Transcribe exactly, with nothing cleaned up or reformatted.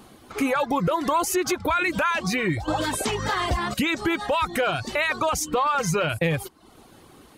Que algodão doce de qualidade. Que pipoca é gostosa. É